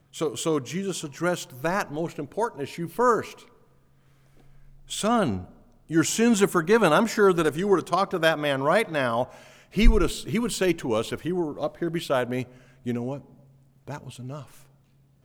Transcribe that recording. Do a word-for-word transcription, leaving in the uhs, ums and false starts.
So, so Jesus addressed that most important issue first. Son, your sins are forgiven. I'm sure that if you were to talk to that man right now, he would have, he would say to us, if he were up here beside me, you know what? That was enough.